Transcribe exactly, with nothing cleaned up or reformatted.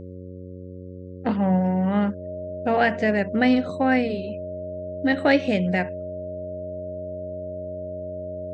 อ๋อเราอาจจะแบบไม่ค่อยไม่ค่อยเห็นแบบ